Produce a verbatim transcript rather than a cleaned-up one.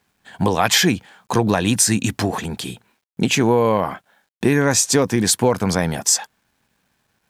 Младший — круглолицый и пухленький. Ничего, перерастет или спортом займется.